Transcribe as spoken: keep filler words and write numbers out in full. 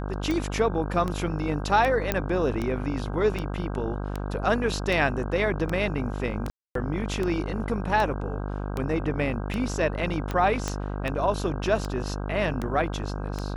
The chief trouble comes from the entire inability of these worthy people to understand that they are demanding things that are mutually incompatible when they demand peace at any price and also justice and righteousness.